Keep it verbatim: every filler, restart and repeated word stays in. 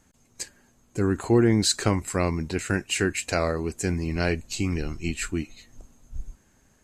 The recordings come from a different church tower within the United Kingdom each week.